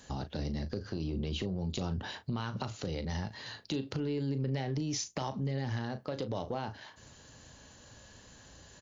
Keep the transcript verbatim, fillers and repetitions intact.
ตลอดเลยนะก็คืออยู่ในช่วงวงจร Mark up phase นะฮะจุด preliminary stop เนี่ยนะฮะก็จะบอกว่า